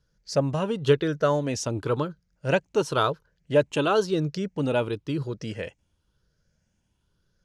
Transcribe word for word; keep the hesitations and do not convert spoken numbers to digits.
संभावित जटिलताओं में संक्रमण, रक्तस्राव या चालाज़ियन की पुनरावृत्ति होती है।